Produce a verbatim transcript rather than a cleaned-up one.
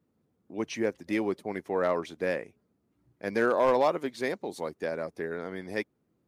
what you have to deal with twenty-four hours a day. And there are a lot of examples like that out there. I mean, heck,